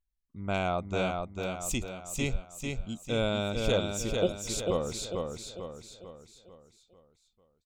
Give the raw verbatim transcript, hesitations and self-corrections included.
med, med, med City, City, Chelsea och Spurs.